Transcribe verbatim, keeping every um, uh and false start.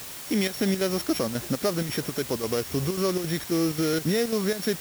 i jestem mile zaskoczony. Naprawdę mi się tutaj podoba. Jest tu dużo ludzi, którzy mniej lub więcej